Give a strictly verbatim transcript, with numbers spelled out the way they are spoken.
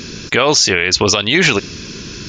Girls series was unusually